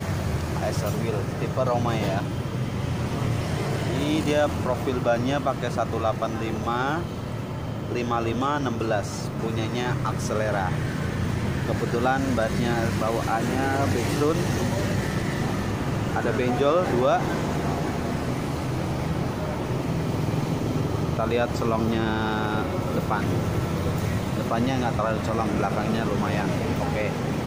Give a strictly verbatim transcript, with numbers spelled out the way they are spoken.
Acer wheel tipe Roma ya. Ini dia profil bannya pakai seratus delapan puluh lima lima puluh lima enam belas, punyanya Axelera. Kebetulan bannya bawaannya background, ada benjol dua. Kita lihat selongnya depan. Depannya nggak terlalu colong, belakangnya lumayan oke.